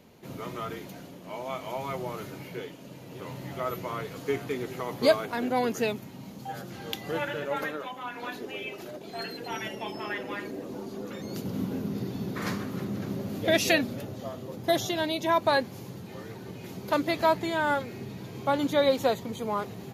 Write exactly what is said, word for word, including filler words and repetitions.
I'm not eating it. All I, all I want is a shake. So you got to buy a big thing of chocolate. Yep, I'm going to. Order department call line one, please. Order department call line one. Christian, Christian, I need your help, bud. Come pick out the um, Ben and Jerry ice cream you want.